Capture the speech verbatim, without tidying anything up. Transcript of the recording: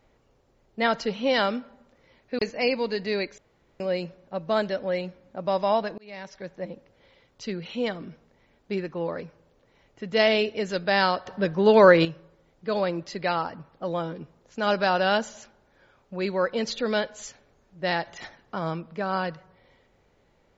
Now to him who is able to do exceedingly abundantly above all that we ask or think, to him be the glory. Today is about the glory going to God alone. It's not about us. We were instruments that um, God